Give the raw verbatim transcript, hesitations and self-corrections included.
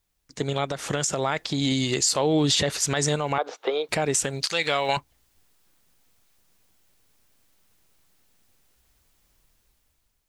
Também lá da França, lá que só os chefes mais renomados têm. Cara, isso é muito legal, ó.